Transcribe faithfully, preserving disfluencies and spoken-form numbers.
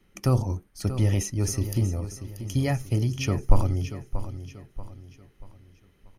Viktoro, sopiris Josefino, kia feliĉo por mi!